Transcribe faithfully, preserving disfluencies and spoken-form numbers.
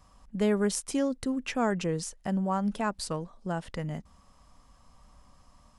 There were still two charges and one capsule left in it.